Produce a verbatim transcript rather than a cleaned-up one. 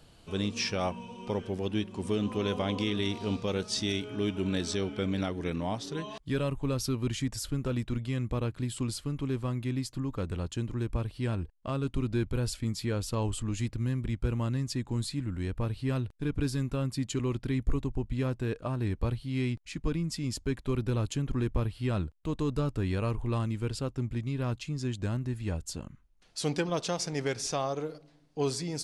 venit și a propovăduit cuvântul Evangheliei Împărăției lui Dumnezeu pe meleagurile noastre. Ierarhul a săvârșit Sfânta Liturghie în Paraclisul Sfântul Evanghelist Luca de la Centrul Eparhial. Alături de Preasfinția sa au slujit membrii permanenței Consiliului Eparhial, reprezentanții celor trei protopopiate ale eparhiei și părinții inspectori de la Centrul Eparhial. Totodată, ierarhul a aniversat împlinirea a cincizeci de ani de viață. Suntem la ceas aniversar, o zi